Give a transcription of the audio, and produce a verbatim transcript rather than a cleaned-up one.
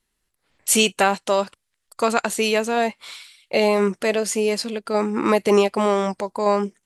citas, todas cosas así, ya sabes. Em, pero sí, eso es lo que me tenía como un poco